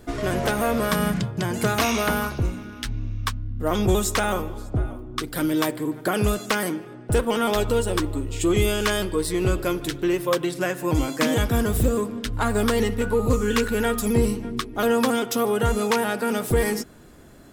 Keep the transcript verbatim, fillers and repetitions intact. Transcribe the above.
Nantahama, Nantahama, Rambo style. You coming like you got no time. Step on our toes and we could show you a nine. Cause you know come to play for this life, oh my God. I kinda feel I got many people who be looking up to me. I don't want no trouble, that's why I got no friends.